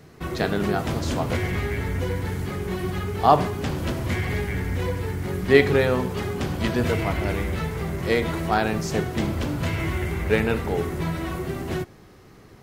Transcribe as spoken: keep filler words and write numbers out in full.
Channel में आपका स्वागत है। आप देख रहे हो जितेंद्र पठारे, एक फायर एंड सेफ्टी ट्रेनर को